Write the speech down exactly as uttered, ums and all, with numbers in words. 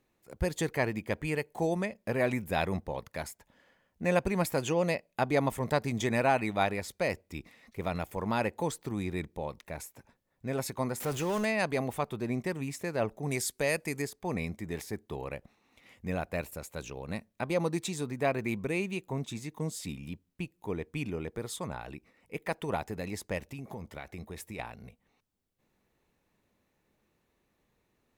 per cercare di capire come realizzare un podcast. Nella prima stagione abbiamo affrontato in generale i vari aspetti che vanno a formare e costruire il podcast. Nella seconda stagione abbiamo fatto delle interviste da alcuni esperti ed esponenti del settore. Nella terza stagione abbiamo deciso di dare dei brevi e concisi consigli, piccole pillole personali e catturate dagli esperti incontrati in questi anni.